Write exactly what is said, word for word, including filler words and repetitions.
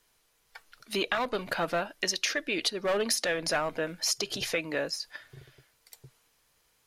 The album cover is a tribute to the Rolling Stones album "Sticky Fingers".